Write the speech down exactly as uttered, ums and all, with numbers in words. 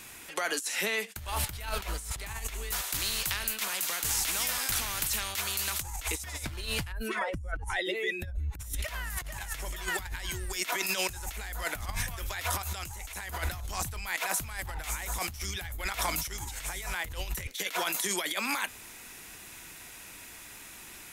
Brothers, hey, buff gal wanna skank with me and my brothers. No one can't tell me nothing. It's just me and my brothers. I live in the that's probably why I always been known as a fly brother. The vibe cut down, take time, brother. Pass the mic, that's my brother. I come true like when I come true. I and I don't take check one, two. Are you mad?